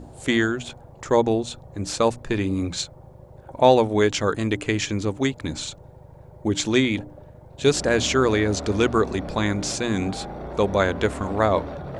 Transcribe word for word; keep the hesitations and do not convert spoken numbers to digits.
fears, troubles, and self-pityings, all of which are indications of weakness, which lead, just as surely as deliberately planned sins, though by a different route,